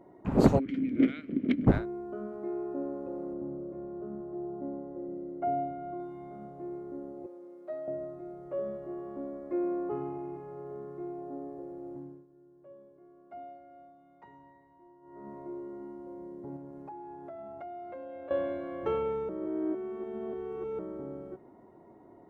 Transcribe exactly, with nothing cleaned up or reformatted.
서울입니다.